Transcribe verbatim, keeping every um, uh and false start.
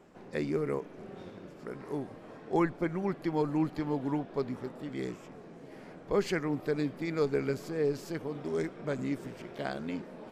E io ero o, o il penultimo o l'ultimo gruppo di questi dieci. Poi c'era un tenentino dell'esse esse con due magnifici cani